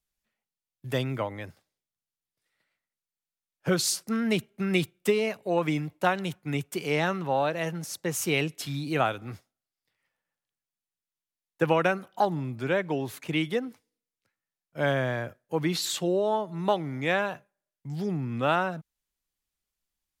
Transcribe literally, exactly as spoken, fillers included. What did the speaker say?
den gangen. Høsten nitten nitti og vinteren nitten nittien var en spesiell tid i verden. Det var den andre golfkrigen, og vi så mange vonde